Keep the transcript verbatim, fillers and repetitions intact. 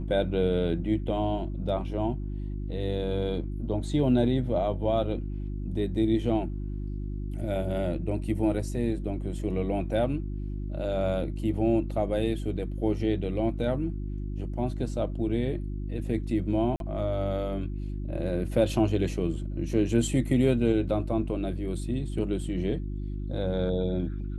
perdre euh, du temps, d'argent. Et euh, donc si on arrive à avoir des dirigeants euh, donc qui vont rester donc sur le long terme, euh, qui vont travailler sur des projets de long terme, je pense que ça pourrait effectivement euh, euh, faire changer les choses. Je, je suis curieux de, d'entendre ton avis aussi sur le sujet. Euh,